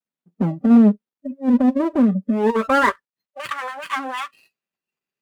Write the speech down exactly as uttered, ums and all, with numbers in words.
แต่ก็เลยเป็นเงินไปไม่ถึงแล้วก็แบบไม่เอาแล้วไม่เอาแล้ว